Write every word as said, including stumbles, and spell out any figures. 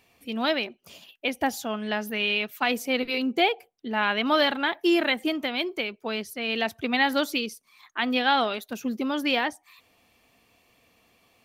diecinueve. Estas son las de Pfizer-BioNTech, la de Moderna y recientemente, pues eh, las primeras dosis han llegado estos últimos días